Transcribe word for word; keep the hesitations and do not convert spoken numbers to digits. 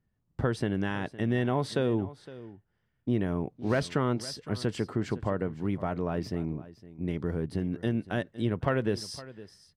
person in that. And then also, you know, restaurants are such a crucial part of revitalizing neighborhoods. And, and uh, you know, part of this